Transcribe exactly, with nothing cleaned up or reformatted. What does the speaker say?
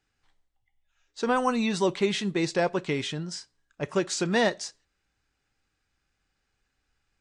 So I might want to use location-based applications. I click Submit.